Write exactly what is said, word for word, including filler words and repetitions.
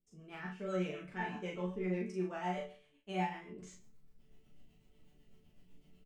naturally and kind of giggle through their duet. And